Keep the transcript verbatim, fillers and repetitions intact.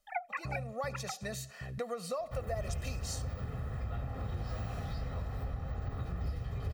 Walking in righteousness, the result of that is peace.